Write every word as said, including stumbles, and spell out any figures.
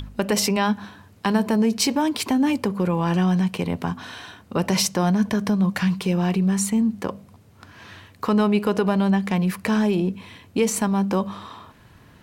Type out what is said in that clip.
私があなたの一番汚いところを洗わなければ、私とあなたとの関係はありませんと。この御言葉の中に深いイエス様と